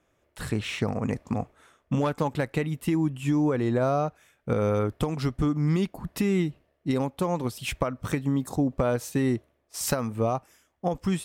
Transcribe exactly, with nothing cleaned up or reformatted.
très chiant, honnêtement. Moi, tant que la qualité audio, elle est là, euh, tant que je peux m'écouter et entendre si je parle près du micro ou pas assez, ça me va. En plus,